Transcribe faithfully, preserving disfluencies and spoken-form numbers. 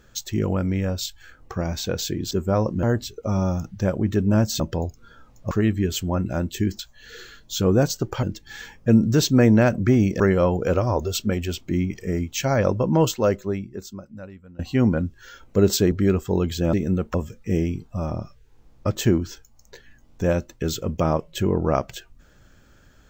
T O M E S processes development part, uh, that we did not sample a previous one on tooth. So that's the part. And this may not be embryo at all. This may just be a child, but most likely it's not even a human, but it's a beautiful example in the, of a, uh, a tooth that is about to erupt.